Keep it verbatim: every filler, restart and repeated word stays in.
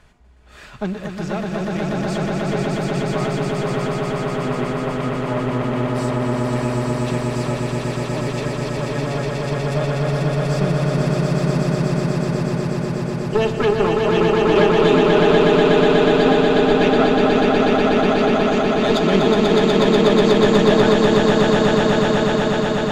And, and does that help